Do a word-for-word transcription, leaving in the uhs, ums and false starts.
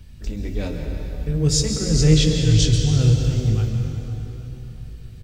Together. And with synchronization, there's just one other thing you might